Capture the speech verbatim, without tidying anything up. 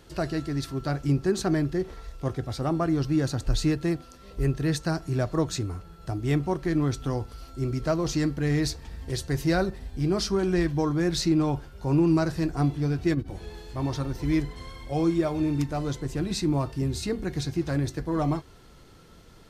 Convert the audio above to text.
Esta que hay que disfrutar intensamente porque pasarán varios días, hasta siete, entre esta y la próxima. También porque nuestro invitado siempre es especial y no suele volver sino con un margen amplio de tiempo. Vamos a recibir hoy a un invitado especialísimo a quien siempre que se cita en este programa